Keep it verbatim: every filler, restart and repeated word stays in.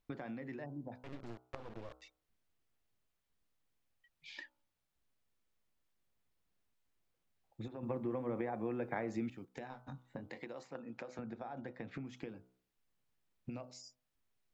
بتاع النادي الاهلي بحتفظ بيه دلوقتي. خصوصا برضو رامي ربيعه بيقول لك عايز يمشي وبتاع، فانت كده اصلا انت اصلا الدفاع عندك كان فيه مشكله، نقص.